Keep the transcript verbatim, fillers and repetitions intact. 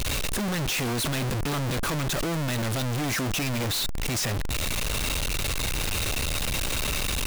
Fu Manchu has made the blunder common to all men of unusual genius, he said.